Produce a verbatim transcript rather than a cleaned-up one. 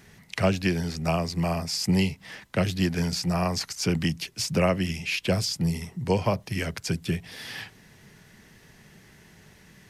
Každý jeden z nás má sny, každý jeden z nás chce byť zdravý, šťastný, bohatý, ak chcete.